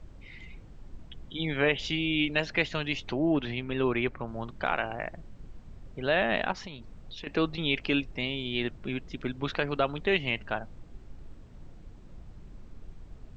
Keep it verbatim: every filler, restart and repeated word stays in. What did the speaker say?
E investe nessa questão de estudos e melhoria para o mundo, cara. É, ele é assim, você ter o dinheiro que ele tem e ele, e, tipo, ele busca ajudar muita gente, cara.